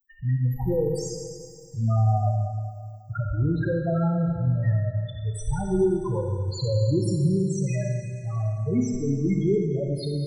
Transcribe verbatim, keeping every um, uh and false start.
And of course, uh, views go down and it's highly recorded. So this means that uh, basically we did medicine